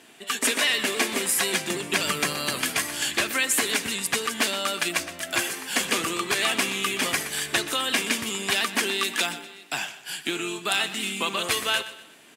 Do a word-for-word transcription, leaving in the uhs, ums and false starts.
Your friends say please don't love you. They calling me a breaker. Yoruba di.